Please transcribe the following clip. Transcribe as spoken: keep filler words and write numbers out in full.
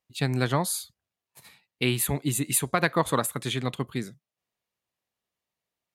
Ils tiennent l'agence et ils sont ils ils sont pas d'accord sur la stratégie de l'entreprise.